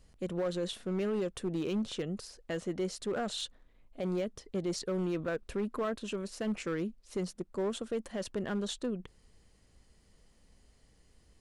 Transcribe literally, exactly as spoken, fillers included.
It was as familiar to the ancients as it is to us, and yet it is only about three quarters of a century since the cause of it has been understood.